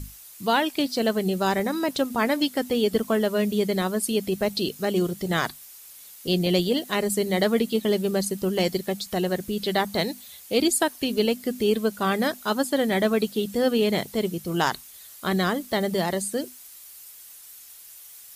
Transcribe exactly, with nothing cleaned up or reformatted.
வாழ்க்கை செலவு நிவாரணம் மற்றும் பணவீக்கத்தை எதிர்கொள்ள வேண்டியதன் அவசியத்தை பற்றி வலியுறுத்தினார். இந்நிலையில் அரசின் நடவடிக்கைகளை விமர்சித்துள்ள எதிர்க்கட்சித் தலைவர் பீட்டர் டாட்டன் எரிசக்தி விலைக்கு தீர்வு காண அவசர நடவடிக்கை தேவை என தெரிவித்துள்ளார். ஆனால் தனது அரசு